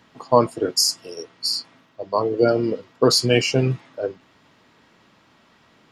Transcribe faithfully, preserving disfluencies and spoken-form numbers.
confidence schemes, among them impersonation and